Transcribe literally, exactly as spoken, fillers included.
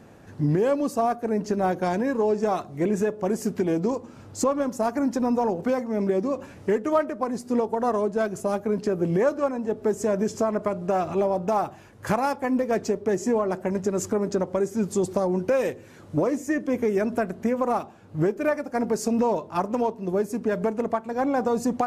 మేము సహకరించినా కానీ రోజా గెలిచే పరిస్థితి లేదు. సో మేము సహకరించినందువల్ల ఉపయోగం ఏం లేదు, ఎటువంటి పరిస్థితుల్లో కూడా రోజాకి సహకరించేది లేదు అని చెప్పేసి అధిష్టాన పెద్దల వద్ద ఖరాఖండిగా చెప్పేసి వాళ్ళు అక్కడి నుంచి నిష్క్రమించిన పరిస్థితి చూస్తూ ఉంటే వైసీపీకి ఎంతటి తీవ్ర వ్యతిరేకత కనిపిస్తుందో అర్థమవుతుంది. వైసీపీ అభ్యర్థుల పట్ల కానీ లేదా వైసీపీ